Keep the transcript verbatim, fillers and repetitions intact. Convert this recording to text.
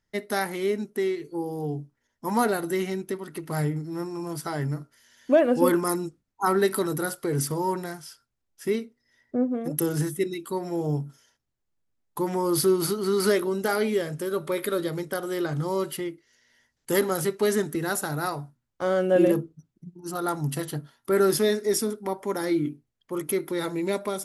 esta gente o vamos a hablar de gente porque pues ahí uno no, no sabe, ¿no? Bueno, O el sí. man hable con otras personas, ¿sí? Ujú. Entonces tiene como, como su, su, su segunda vida, entonces no puede que lo llamen tarde de la noche, entonces el man se puede sentir azarado y le Ándale. puso a la muchacha, pero eso es, eso va por ahí, porque pues a mí me ha pasado.